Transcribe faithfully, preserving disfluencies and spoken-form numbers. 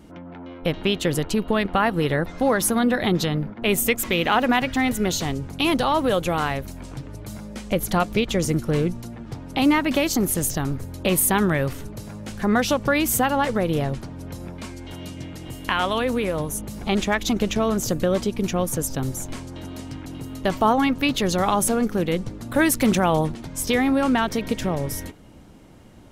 It features a two point five liter four-cylinder engine, a six-speed automatic transmission, and all-wheel drive. Its top features include a navigation system, a sunroof, commercial-free satellite radio, alloy wheels, and traction control and stability control systems. The following features are also included: cruise control, steering wheel mounted controls,